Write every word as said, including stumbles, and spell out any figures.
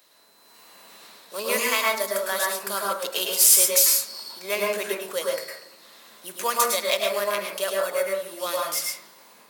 When your hands at the Kalashnikov at the age of six, you learn pretty quick. You point it at anyone and get whatever you want.